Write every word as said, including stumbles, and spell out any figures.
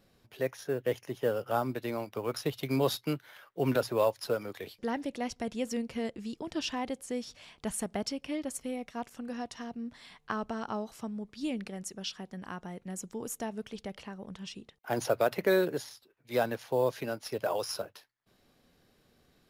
komplexe rechtliche Rahmenbedingungen berücksichtigen mussten, um das überhaupt zu ermöglichen. Bleiben wir gleich bei dir, Sönke. Wie unterscheidet sich das Sabbatical, das wir ja gerade von gehört haben, aber auch vom mobilen grenzüberschreitenden Arbeiten? Also wo ist da wirklich der klare Unterschied? Ein Sabbatical ist wie eine vorfinanzierte Auszeit.